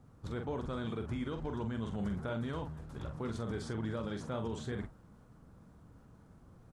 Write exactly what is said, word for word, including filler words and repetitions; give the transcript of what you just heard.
reportan el retiro, por lo menos momentáneo, de la Fuerza de Seguridad del Estado cerca